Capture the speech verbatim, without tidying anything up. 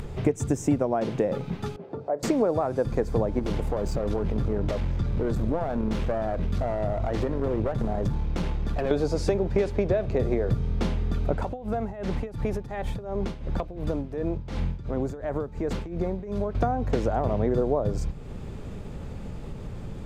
gets to see the light of day. I've seen what a lot of dev kits were like even before I started working here, but there was one that uh, I didn't really recognize. And it was just a single P S P dev kit here. A couple of them had the P S Ps attached to them, a couple of them didn't. I mean, was there ever a P S P game being worked on? Because I don't know, maybe there was.